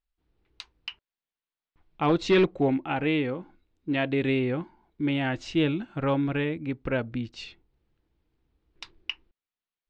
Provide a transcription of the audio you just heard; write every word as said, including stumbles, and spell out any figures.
Auchiel kuom ariyo nyadiriyo mia achiel romre gi prabich.